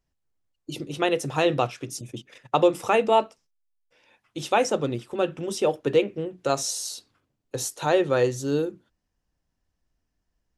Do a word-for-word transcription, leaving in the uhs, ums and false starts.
Ich, ich meine jetzt im Hallenbad spezifisch. Aber im Freibad, ich weiß aber nicht. Guck mal, du musst ja auch bedenken, dass es teilweise